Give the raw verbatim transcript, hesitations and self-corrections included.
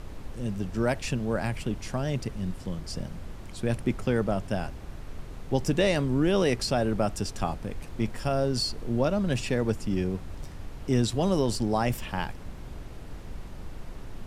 the direction we're actually trying to influence in. So we have to be clear about that. Well, today I'm really excited about this topic because what I'm going to share with you is one of those life hacks